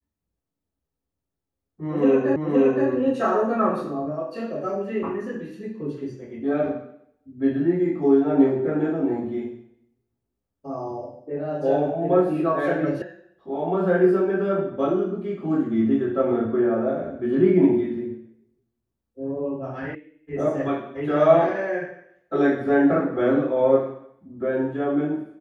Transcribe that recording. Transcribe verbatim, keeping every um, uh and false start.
मुझे लगता है मुझे लगता है तुमने चारों का नाम सुना होगा। अब चल बता मुझे, इनमें से बिजली की खोज किसने की थी? यार, बिजली की खोज ना न्यूटन ने तो नहीं की। हाँ तेरा, चल तेरे थॉमस तीन ऑप्शन एडिस बचे। थॉमस एडिसन ने तो यार बल्ब की खोज की थी, जितना मेरे को याद है, बिजली की नहीं की थी। ओ भाई, अब सही बच्चा जवाब है। अलेक्जेंडर बेल और बेंजामिन